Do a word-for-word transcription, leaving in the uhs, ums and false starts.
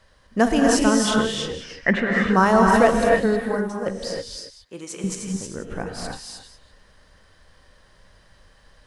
Nothing astonishes, and should a smile threaten to curve one's lips, it is instantly repressed.